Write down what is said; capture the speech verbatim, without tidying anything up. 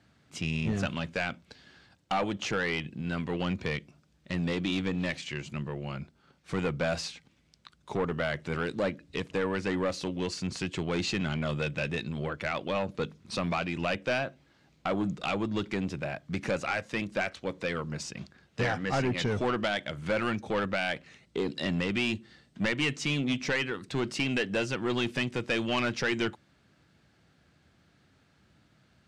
yeah. something like that. I would trade number one pick and maybe even next year's number one for the best quarterback. That are, like if there was a Russell Wilson situation, I know that that didn't work out well, but somebody like that, I would I would look into that because I think that's what they are missing. They yeah, are missing a too. quarterback, a veteran quarterback, and, and maybe maybe a team you trade to a team that doesn't really think that they want to trade their